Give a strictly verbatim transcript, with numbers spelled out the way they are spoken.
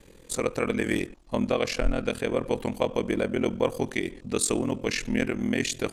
سره تړلې وي. همدغه شانه د خیبر پښتونخوا په بېلابېلو برخو کې د سوونو په شمېر میشت